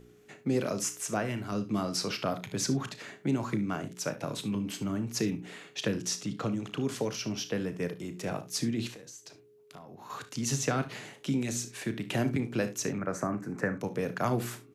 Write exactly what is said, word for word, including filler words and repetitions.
Mehr als zweieinhalb Mal so stark besucht wie noch im Mai zweitausendneunzehn, stellt die Konjunkturforschungsstelle der E T H Zürich fest. Auch dieses Jahr ging es für die Campingplätze im rasanten Tempo bergauf.